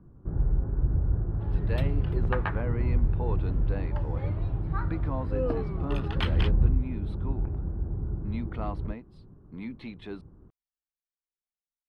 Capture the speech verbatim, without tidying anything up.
Today is a very important day for him, because it's his first day at the new school. New classmates, new teachers,